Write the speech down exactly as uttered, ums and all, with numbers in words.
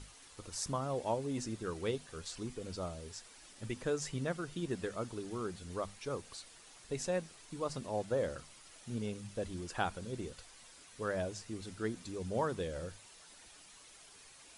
with a smile always either awake or asleep in his eyes, and because he never heeded their ugly words and rough jokes, they said he wasn't all there, meaning that he was half an idiot, whereas he was a great deal more there